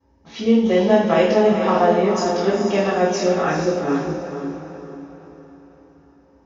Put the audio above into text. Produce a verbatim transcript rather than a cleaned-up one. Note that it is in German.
vielen Ländern weiterhin parallel zur dritten Generation angeboten.